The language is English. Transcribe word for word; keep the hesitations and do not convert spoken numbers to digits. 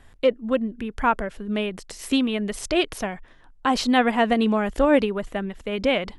It wouldn't be proper for the maids to see me in this state, sir. I should never have any more authority with them if they did.